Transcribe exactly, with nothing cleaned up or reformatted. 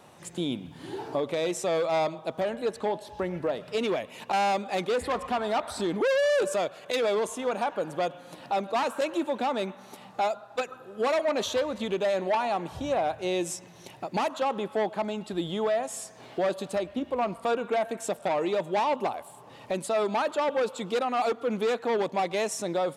sixteen. Okay, so um, apparently it's called spring break. Anyway, um, and guess what's coming up soon? Woo! So anyway, we'll see what happens. But um, guys, thank you for coming. Uh, but what I want to share with you today and why I'm here is uh, my job before coming to the U S was to take people on photographic safari of wildlife. And so my job was to get on an open vehicle with my guests and go